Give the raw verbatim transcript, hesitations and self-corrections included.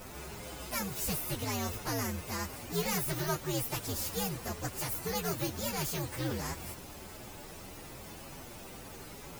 Tam wszyscy grają w palanta i raz w roku jest takie święto, podczas którego wybiera się króla.